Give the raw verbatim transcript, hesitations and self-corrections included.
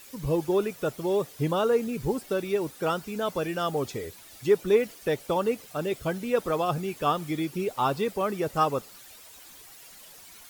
ભૌગોલિક તત્વો હિમાલયની ભૂસ્તરીય ઉત્ક્રાંતિના પરિણામો છે, જે પ્લેટ ટેક્ટોનિક અને ખંડીય પ્રવાહની કામગીરીથી આજે પણ યથાવત